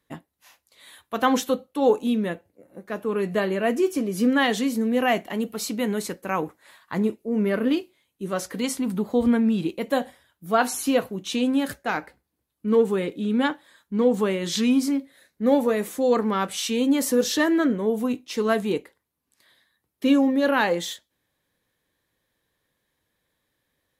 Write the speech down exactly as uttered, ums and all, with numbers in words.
Потому что то имя, которое дали родители, земная жизнь умирает. Они по себе носят траур. Они умерли и воскресли в духовном мире. Это во всех учениях так. Новое имя, новая жизнь, новая форма общения, совершенно новый человек. Ты умираешь.